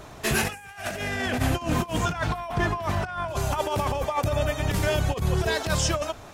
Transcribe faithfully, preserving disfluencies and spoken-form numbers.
No gol da golpe mortal. A bola roubada na linha de campo. O Fred acionou.